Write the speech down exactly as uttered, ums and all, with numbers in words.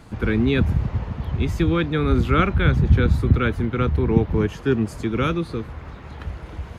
нет. И сегодня у нас жарко, сейчас с утра температура около четырнадцати градусов.